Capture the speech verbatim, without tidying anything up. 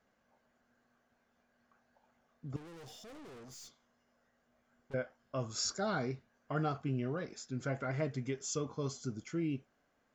the little holes that of sky are not being erased. In fact, I had to get so close to the tree